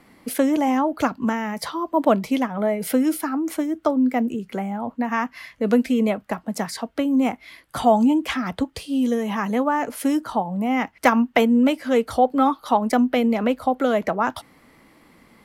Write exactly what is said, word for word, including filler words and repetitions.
ซื้อแล้วกลับมาชอบมาบ่นทีหลังเลยซื้อซ้ำซื้อตุนกันอีกแล้วนะคะหรือบางทีเนี่ยกลับมาจากช้อปปิ้งเนี่ยของยังขาดทุกทีเลยค่ะเรียกว่าซื้อของเนี่ยจำเป็นไม่เคยครบเนาะของจำเป็นเนี่ยไม่ครบเลยแต่ว่า